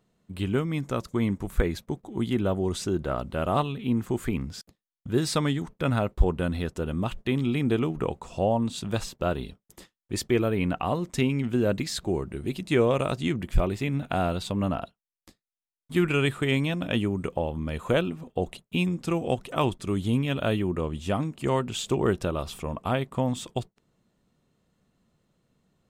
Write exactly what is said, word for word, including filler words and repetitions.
Glöm inte att gå in på Facebook och gilla vår sida där all info finns. Vi som har gjort den här podden heter Martin Lindelod och Hans Westberg. Vi spelar in allting via Discord, vilket gör att ljudkvaliteten är som den är. Ljudredigeringen är gjord av mig själv och intro och outro jingle är gjord av Junkyard Storytellers från Icons åtta.